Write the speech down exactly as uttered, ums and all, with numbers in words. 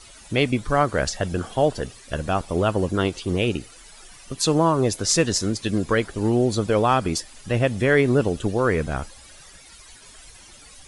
Maybe progress had been halted at about the level of nineteen eighty. But so long as the citizens didn't break the rules of their lobbies, they had very little to worry about.